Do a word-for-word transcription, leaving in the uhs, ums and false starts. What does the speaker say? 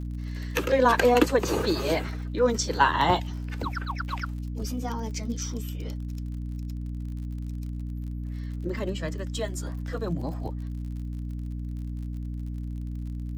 对了 ，A I 错题笔用起来。我现在要来整理数学。你们看刘璇这个卷子特别模糊。